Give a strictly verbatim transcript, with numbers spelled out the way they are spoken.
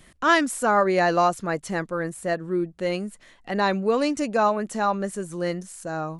I'm sorry I lost my temper and said rude things, and I'm willing to go and tell Missus Lynde so.